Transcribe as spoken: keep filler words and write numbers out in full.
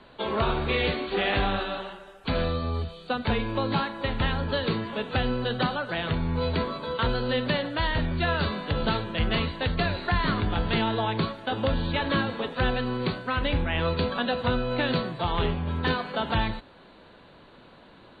Rocking chair. Some people like their houses with fences all around. Others live in mansions and some they need to go round. But me, I like the bush, you know, with rabbits running round and a pumpkin vine out the back.